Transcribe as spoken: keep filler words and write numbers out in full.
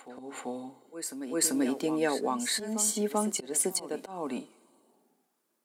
佛佛为什么为什么一定要往生西方极乐世界的道理？